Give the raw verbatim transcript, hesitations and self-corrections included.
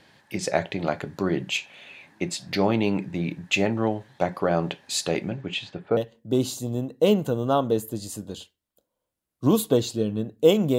is acting like a bridge. It's joining the general background statement, which is the first. Beşlinin en tanınan bestecisidir. Rus beşlerinin en genç